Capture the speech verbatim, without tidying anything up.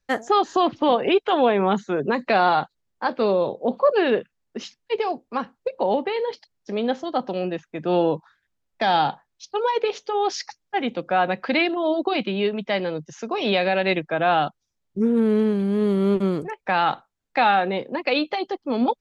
あ、そうそうそう、いいと思います。なんか、あと、怒る、一人でお、まあ、結構欧米の人たちみんなそうだと思うんですけど、なんか、人前で人を叱ったりとか、なんかクレームを大声で言うみたいなのってすごい嫌がられるから、うんうんうんうん。なんか、かね、なんか言いたい時ももっ